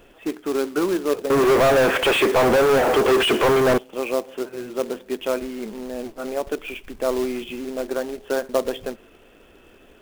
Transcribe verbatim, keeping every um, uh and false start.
które były zorganizowane w czasie pandemii, a tutaj przypominam, strażacy zabezpieczali namioty przy szpitalu, jeździli na granicę badać ten